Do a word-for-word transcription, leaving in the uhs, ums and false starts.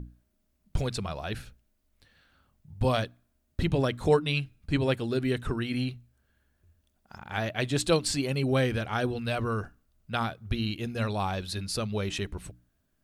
points of my life. But people like Courtney, people like Olivia Caridi, I, I just don't see any way that I will never not be in their lives in some way, shape, or form.